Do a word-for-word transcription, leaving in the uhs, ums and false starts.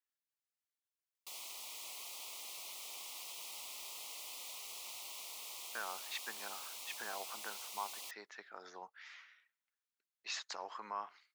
Ja, ich bin ja ich bin ja auch in der Informatik tätig, also ich sitze auch immer